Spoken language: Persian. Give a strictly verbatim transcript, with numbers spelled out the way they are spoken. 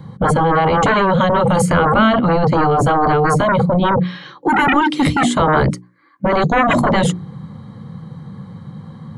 مثلا در انجیل یوحنا فصل اول آیات یازده و دوازده میخونیم او به ملک خویش آمد ولی قوم خودش